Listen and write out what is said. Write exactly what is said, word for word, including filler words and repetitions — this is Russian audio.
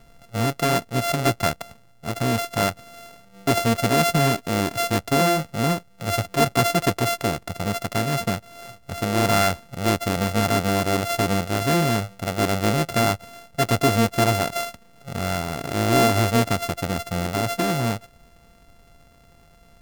Но это не всегда так, потому что пусть интересно и светло, но до сих пор по сути пустое, потому что, конечно, фигура деятеля международного революционного движения Григория Димитрова — это тоже не первак. Его жизнепись, конечно, не была связана.